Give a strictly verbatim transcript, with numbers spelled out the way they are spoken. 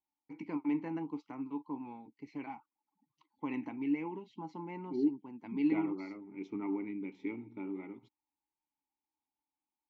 prácticamente andan costando como, ¿qué será? cuarenta mil euros más o menos, uh, cincuenta mil claro, euros. Claro, es una buena inversión, claro, claro.